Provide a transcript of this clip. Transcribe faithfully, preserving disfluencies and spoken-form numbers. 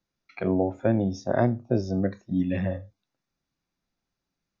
Alufan yesɛan tazmert yelhan.